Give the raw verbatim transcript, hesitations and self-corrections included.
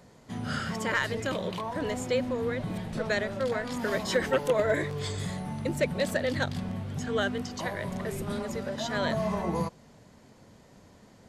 To have been told, from this day forward, for better, for worse, for richer, for poorer, in sickness and in health, to love and to cherish as long as we both shall live.